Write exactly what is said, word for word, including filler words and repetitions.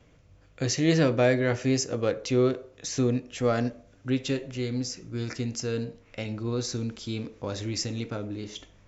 A series of biographies about Teo Soon Chuan Richard James Wilkinson and Goh Soo Khim was recently published